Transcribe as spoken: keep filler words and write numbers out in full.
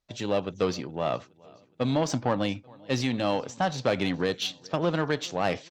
that you love with those you love. But most importantly, as you know, it's not just about getting rich, it's about living a rich life.